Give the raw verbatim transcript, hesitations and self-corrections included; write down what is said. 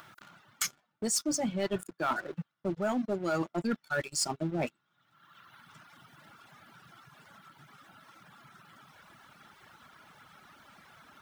This was ahead of the Guard, but well below other parties on the right.